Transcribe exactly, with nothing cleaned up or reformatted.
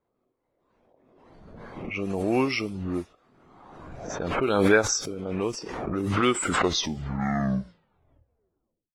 Jaune rouge, jaune bleu. C'est un peu l'inverse, la note. Le bleu fait face au bleu.